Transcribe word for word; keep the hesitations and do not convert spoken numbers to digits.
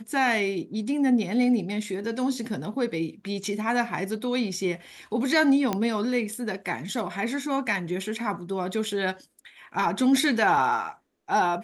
在一定的年龄里面学的东西可能会比比其他的孩子多一些。我不知道你有没有类似的感受，还是说感觉是差不多，就是啊，中式的呃